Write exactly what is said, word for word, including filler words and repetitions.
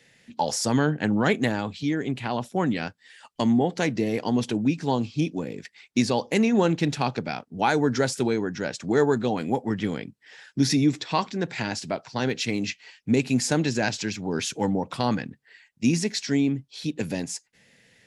all summer. And right now here in California, a multi-day, almost a week-long heat wave is all anyone can talk about. Why we're dressed the way we're dressed, where we're going, what we're doing. Lucy, you've talked in the past about climate change making some disasters worse or more common. These extreme heat events